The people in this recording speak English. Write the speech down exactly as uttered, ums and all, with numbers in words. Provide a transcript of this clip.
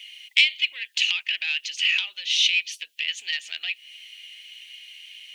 And I think we're talking about just how this shapes the business. And I'd like